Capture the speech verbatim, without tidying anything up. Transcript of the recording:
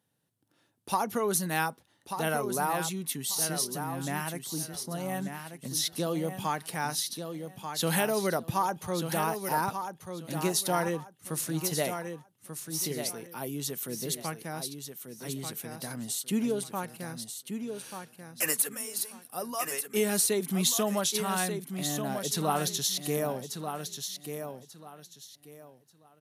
PodPro is an app Pod that Pro allows app you to systematically you to plan systematically and scale your podcast. Scale your podcast. So head over to podpro dot app so and get started for free today. For free Seriously, today. I use it for Seriously, this podcast. I use it for this I use podcast. it for the Diamond Studios podcast. Studios podcast, and it's amazing. I love it. It has saved me so much time. It has saved me so much time. It's allowed us to scale. It's allowed us to scale. It's allowed us to scale.